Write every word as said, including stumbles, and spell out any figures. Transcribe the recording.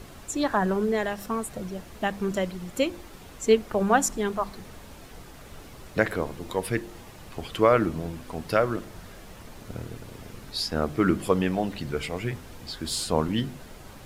à l'emmener à la fin, c'est-à-dire la comptabilité, c'est pour moi ce qui est important. D'accord. Donc en fait, pour toi, le monde comptable, euh, c'est un peu le premier monde qui doit changer. Parce que sans lui,